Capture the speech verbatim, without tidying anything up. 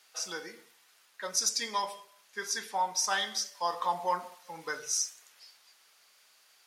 axillary consisting of thyrsiform cymes or compound umbels.